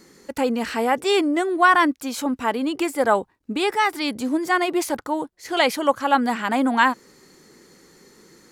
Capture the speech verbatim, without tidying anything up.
फोथायनो हाया दि नों वारान्टी समफारिनि गेजेराव बे गाज्रि दिहुनजानाय बेसादखौ सोलाय सोल' खालामनो हानाय नङा!